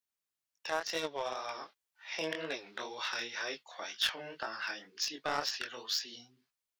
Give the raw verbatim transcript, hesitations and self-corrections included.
家姐話興寧道係喺葵涌，但係唔知巴士路線